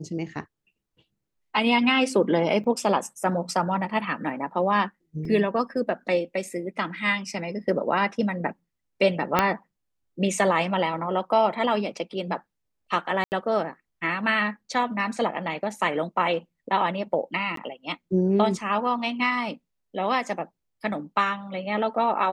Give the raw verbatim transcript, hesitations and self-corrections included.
ใช่ไหมคะอันนี้ง่ายสุดเลยไอ้พวกสลัดสโมกแซลมอนนะถ้าถามหน่อยนะเพราะว่าคือเราก็คือแบบไปไปซื้อตามห้างใช่ไหมก็คือแบบว่าที่มันแบบเป็นแบบว่ามีสไลด์มาแล้วเนาะแล้วก็ถ้าเราอยากจะกินแบบผักอะไรเราก็หามาชอบน้ำสลัดอันไหนก็ใส่ลงไปแล้วอันนี้โปะหน้าอะไรเงี้ยตอนเช้าก็ง่ายๆแล้วก็อาจจะแบบขนมปังอะไรเงี้ยแล้วก็เอา